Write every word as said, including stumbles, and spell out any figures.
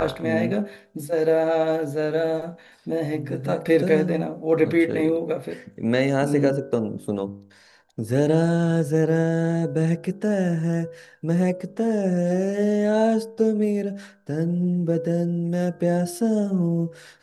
Last में हम्म। आएगा, जरा जरा महकता, फिर महकता। कह देना, वो रिपीट अच्छा नहीं होगा फिर। ये मैं यहाँ से गा हम्म। सकता हूँ, सुनो। जरा जरा बहकता है, महकता है, आज तो मेरा तन बदन मैं प्यासा हूँ,